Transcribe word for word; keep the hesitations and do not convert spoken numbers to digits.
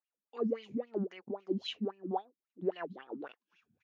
Au besoin des conditions de la vie.